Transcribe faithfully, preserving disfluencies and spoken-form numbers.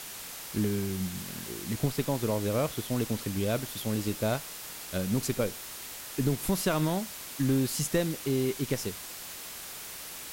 le, le, les conséquences de leurs erreurs, ce sont les contribuables, ce sont les États, euh, donc c'est pas eux. Et donc foncièrement, le système est, est cassé.